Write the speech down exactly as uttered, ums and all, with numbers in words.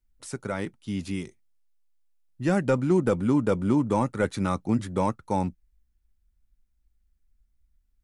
subscribe कीजिए या W W W dot रचनाकुंज dot com